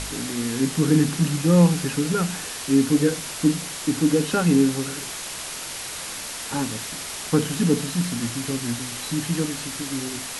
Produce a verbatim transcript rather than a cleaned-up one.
les, les, les Poulidor, ces choses-là. Et Poga, et Pogacar, il est vrai. Ah, bah, pas de soucis, pas de soucis, c'est des figures du, c'est une figure du cyclisme.